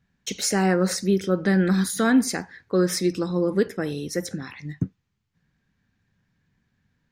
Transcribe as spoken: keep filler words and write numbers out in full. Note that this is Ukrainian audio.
Чи б сяяло світло денного сонця, коли світло голови твоєї затьмарене?